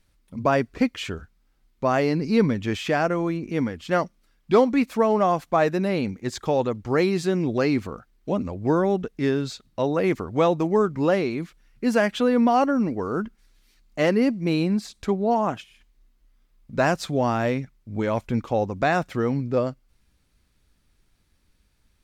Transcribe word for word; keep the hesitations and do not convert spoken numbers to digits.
by picture, by an image, a shadowy image. Now, don't be thrown off by the name. It's called a brazen laver. What in the world is a laver? Well, the word lave is actually a modern word, and it means to wash. That's why we often call the bathroom the